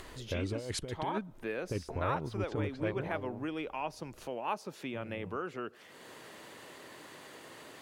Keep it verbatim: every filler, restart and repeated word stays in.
Jesus taught this not so that way we would have a really awesome philosophy on neighbors or